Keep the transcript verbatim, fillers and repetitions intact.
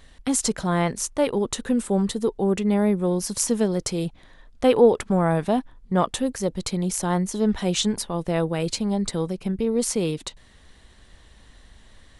As to clients, they ought to conform to the ordinary rules of civility. They ought, moreover, not to exhibit any signs of impatience while they are waiting until they can be received.